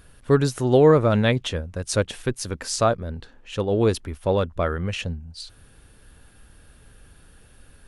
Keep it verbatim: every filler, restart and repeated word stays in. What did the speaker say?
For it is the law of our nature that such fits of excitement shall always be followed by remissions.